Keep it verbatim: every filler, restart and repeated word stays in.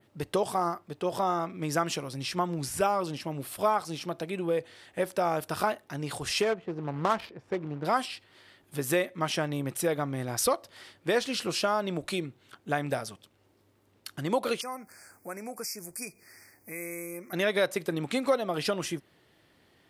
בתוך, ה, בתוך המיזם שלו. זה נשמע מוזר, זה נשמע מופרך, זה נשמע, תגידו, איפה אתה חי? אני חושב שזה ממש הישג נדרש, וזה מה שאני מציע גם לעשות. ויש לי שלושה נימוקים לעמדה הזאת. הנימוק הראשון הוא הנימוק השיווקי. אני רגע אציג את הנימוקים קודם. הראשון הוא שיווקי.